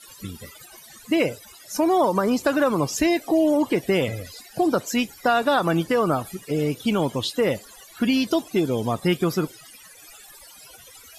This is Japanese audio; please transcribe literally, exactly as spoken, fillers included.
で、その、まあ、インスタグラムの成功を受けて、今度はツイッターが、まあ、似たような、えー、機能として、フリートっていうのを、まあ、提供する